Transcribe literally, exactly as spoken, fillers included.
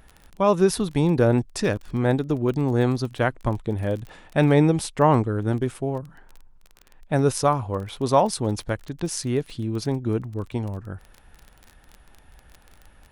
While this was being done, Tip mended the wooden limbs of Jack Pumpkinhead and made them stronger than before. And the Sawhorse was also inspected to see if he was in good working order.